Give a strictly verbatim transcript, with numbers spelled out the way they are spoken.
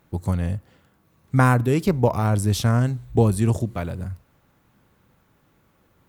بکنه. مردایی که با ارزشن بازی رو خوب بلدن.